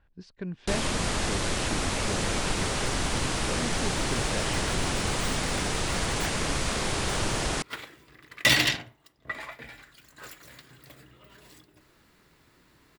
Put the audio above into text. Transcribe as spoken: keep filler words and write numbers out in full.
This confession says that she was What is this confession?